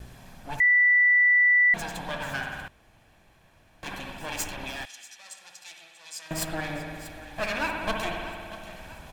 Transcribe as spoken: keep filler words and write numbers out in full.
with as to whether or not taking place, can we actually trust what's taking place on screen? And I'm not looking